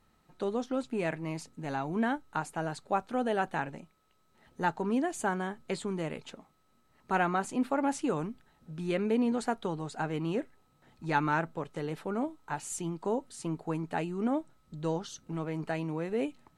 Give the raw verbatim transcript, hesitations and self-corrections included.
todos los viernes de la una hasta las cuatro de la tarde. La comida sana es un derecho. Para más información, bienvenidos a todos a venir, llamar por teléfono a cinco cinco uno, dos nueve nueve,